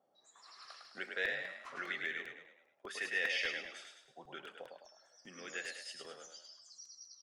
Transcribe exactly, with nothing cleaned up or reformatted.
Le père, Louis Bello, possédait à Chaource, route de Troyes, une modeste cidrerie.